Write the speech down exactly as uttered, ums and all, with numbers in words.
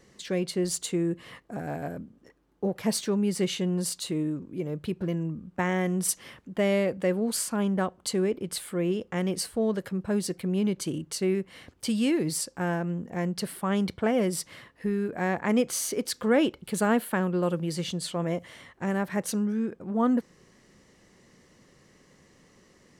orchestrators to uh, orchestral musicians to, you know, people in bands. They're, they've all signed up to it. It's free, and it's for the composer community to to use um, and to find players who, uh, and it's it's great because I've found a lot of musicians from it, and I've had some wonderful